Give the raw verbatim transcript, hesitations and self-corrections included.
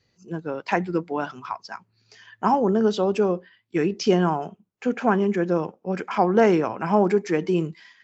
那个态度都不会很好这样。然后我那个时候就有一天哦，就突然间觉得我就好累哦，然后我就决定